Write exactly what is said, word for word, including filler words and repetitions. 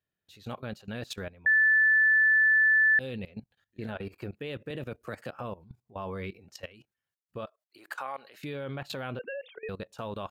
She's not going to nursery anymore. Earning, you know, you can be a bit of a prick at home while we're eating tea, but you can't, if you mess around at nursery, you'll get told off